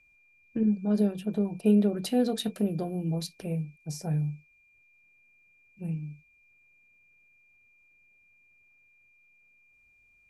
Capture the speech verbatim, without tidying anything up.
음, 맞아요. 저도 개인적으로 최윤석 셰프님 너무 멋있게 봤어요. 네.